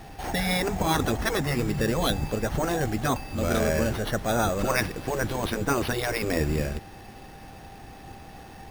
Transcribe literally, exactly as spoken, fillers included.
Sí, no importa, usted me tiene que invitar igual, porque a Funes lo invitó. No bueno, creo que Funes se haya pagado, ¿no? Funes, Funes estuvo sentado seis horas y media.